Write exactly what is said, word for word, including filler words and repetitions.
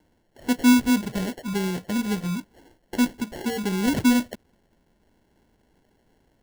C'est une zebra de environ constituée de neuf mètres.